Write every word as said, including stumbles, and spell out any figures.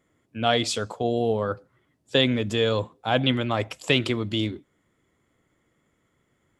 nice or cool or thing to do. I didn't even like think it would be